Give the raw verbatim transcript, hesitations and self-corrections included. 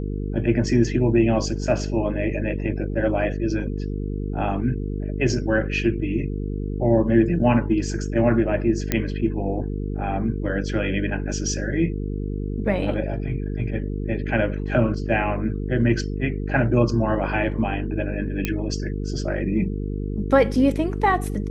Like they can see these people being all successful, and they and they think that their life isn't um, isn't where it should be, or maybe they want to be they want to be like these famous people, um, where it's really maybe not necessary. Right. But I think I think it, it kind of tones down. It makes it kind of builds more of a hive mind than an individualistic society. But do you think that's the